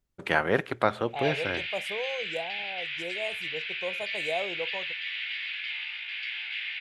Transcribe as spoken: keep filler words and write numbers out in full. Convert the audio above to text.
Que a ver qué pasó, A pues, ver qué eh. pasó, ya llegas y ves que todo está callado, y luego cuando te